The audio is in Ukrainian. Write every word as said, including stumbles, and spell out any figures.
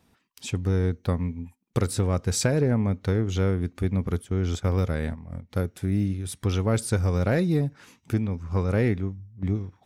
Щоб там працювати серіями, ти вже, відповідно, працюєш з галереями. Та твій споживач – це галереї, він в галереї люб, люб,